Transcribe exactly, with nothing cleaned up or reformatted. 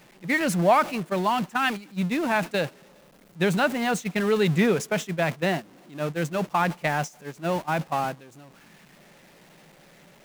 If you're just walking for a long time, you, you do have to, there's nothing else you can really do, especially back then. You know, there's no podcast, there's no iPod, there's no,